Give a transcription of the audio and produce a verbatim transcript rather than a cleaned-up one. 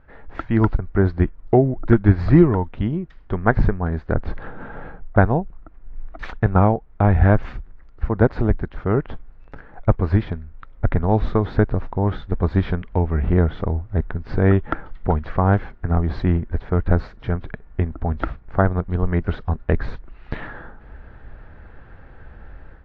field and press the O, the, the zero key to maximize that panel. And now I have, for that selected word, a position. I can also set, of course, the position over here. So I could say zero point five, and now you see that word has jumped in zero point five millimeters on X.